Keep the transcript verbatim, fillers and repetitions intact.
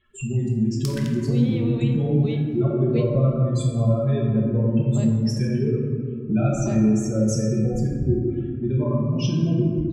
Souvent, ils ont des stocks, ils descendent oui, oui, oui, temps, oui. Là, on ne déploie oui. pas la connexion à l'arrêt, mais la plupart du temps, ils sont ouais. en extérieur. Là, ouais. ça, ça a été pensé pour, mais d'avoir un enchaînement de